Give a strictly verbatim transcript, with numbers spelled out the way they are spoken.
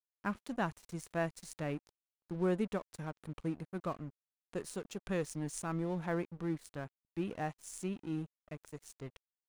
After that, it is fair to state, the worthy doctor had completely forgotten that such a person as Samuel Herrick Brewster, B S C E, existed.